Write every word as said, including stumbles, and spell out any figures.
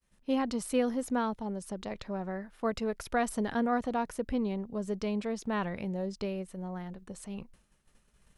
He had to seal his mouth on the subject, however, for to express an unorthodox opinion was a dangerous matter in those days in the land of the saints.